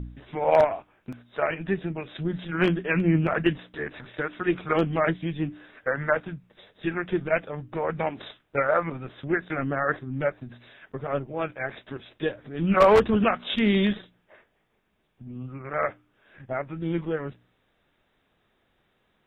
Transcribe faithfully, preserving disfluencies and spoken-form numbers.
Four. Scientists in both Switzerland and the United States successfully cloned mice using a method similar to that of Gordon's. However, the Swiss and American methods required one extra step. And no, it was not cheese. After the nuclear was